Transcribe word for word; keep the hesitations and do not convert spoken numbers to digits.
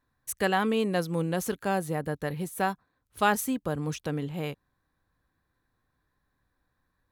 اس کلام نظم و نثر کا زیادہ تر حصہ فارسی پر مشتمل ہے ۔